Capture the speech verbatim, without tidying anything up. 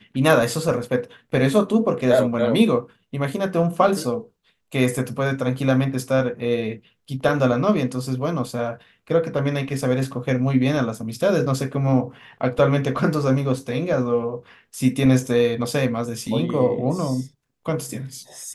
Y nada, eso se respeta. Pero eso tú porque eres un Claro, buen claro. amigo. Imagínate un Ujú. falso que este, te puede tranquilamente estar eh, quitando a la novia. Entonces, bueno, o sea, creo que también hay que saber escoger muy bien a las amistades. No sé cómo actualmente cuántos amigos tengas o si tienes, de, no sé, más de cinco o uno. Pues ¿Cuántos tienes?